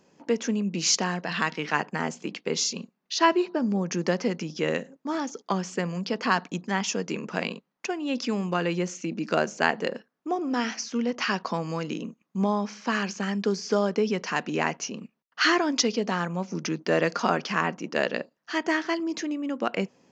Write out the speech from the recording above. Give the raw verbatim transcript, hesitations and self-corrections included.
بتونیم بیشتر به حقیقت نزدیک بشیم. شبیه به موجودات دیگه، ما از آسمون که تبعید نشدیم پایین، چون یکی اون بالا یه سیبی گاز زده. ما محصول تکاملیم. ما فرزند و زاده ی طبیعتیم. هر آنچه که در ما وجود داره کارکردی داره. حداقل میتونیم اینو با